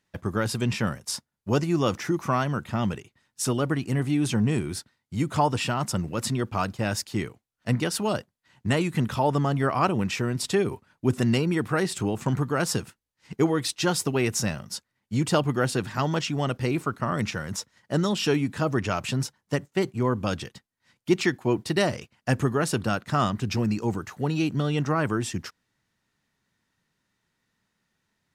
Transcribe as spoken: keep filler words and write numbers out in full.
Progressive Insurance. Whether you love true crime or comedy, celebrity interviews or news, you call the shots on what's in your podcast queue. And guess what? Now you can call them on your auto insurance too with the Name Your Price tool from Progressive. It works just the way it sounds. You tell Progressive how much you want to pay for car insurance, and they'll show you coverage options that fit your budget. Get your quote today at Progressive dot com to join the over twenty-eight million drivers who... Tr-